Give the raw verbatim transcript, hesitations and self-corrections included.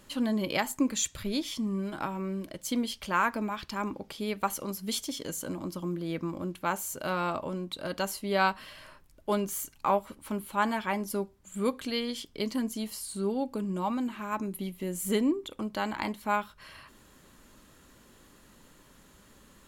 schon in den ersten Gesprächen ähm, ziemlich klar gemacht haben, okay, was uns wichtig ist in unserem Leben und was äh, und äh, dass wir uns auch von vornherein so wirklich intensiv so genommen haben, wie wir sind und dann einfach